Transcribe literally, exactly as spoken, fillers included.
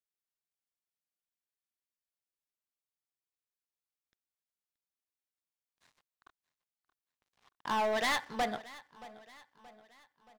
Ahora, bueno, ahora, bueno, ahora, bueno, ahora, bueno,